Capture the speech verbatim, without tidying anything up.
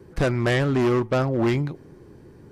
ten men Leopard wing